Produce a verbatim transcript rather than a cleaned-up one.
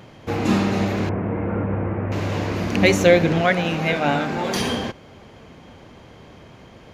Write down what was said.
Hi sir, good morning. Hi ma'am.